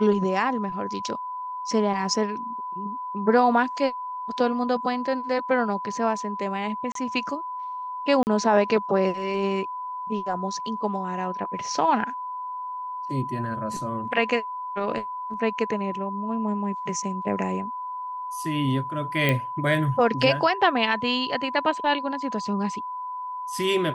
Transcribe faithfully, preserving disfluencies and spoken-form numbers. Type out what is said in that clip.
lo ideal, mejor dicho, sería hacer mm, bromas que todo el mundo puede entender, pero no que se base en temas específicos que uno sabe que puede, digamos, incomodar a otra persona. Sí, tienes razón. Siempre hay que, siempre hay que tenerlo muy, muy, muy presente, Brian. Sí, yo creo que, bueno, ¿Por qué? ya. Cuéntame, ¿a ti, a ti te ha pasado alguna situación así? Sí, me